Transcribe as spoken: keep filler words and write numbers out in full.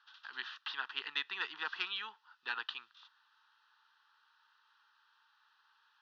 with peanut pay, and they think that if they're paying you, they're the king.